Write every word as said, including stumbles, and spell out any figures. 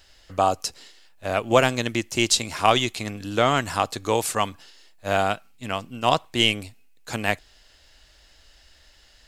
But uh, what I'm going to be teaching, how you can learn how to go from, uh, you know, not being connected